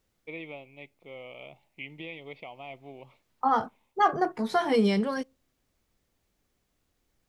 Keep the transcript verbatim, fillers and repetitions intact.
日本那个云边有个小卖部。啊，那那不算很严重的。